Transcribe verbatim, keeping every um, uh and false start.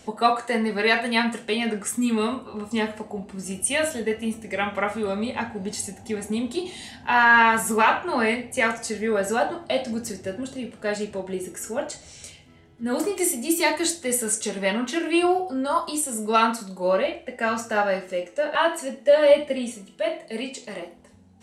Опаковката е невероятна, нямам търпение да го снимам в някаква композиция. Следете инстаграм профила ми, ако обичате такива снимки. А, златно е, цялото червило е златно. Ето го цветът му, ще ви покажа и по-близък сводч. На устните седи сякаш ще с червено червило, но и с гланц отгоре, така остава ефекта. А цвета е трийсет и пет Rich Red.